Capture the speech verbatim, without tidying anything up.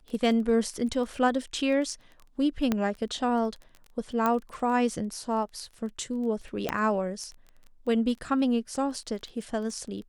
He then burst into a flood of tears, weeping like a child, with loud cries and sobs for two or three hours. When becoming exhausted, he fell asleep.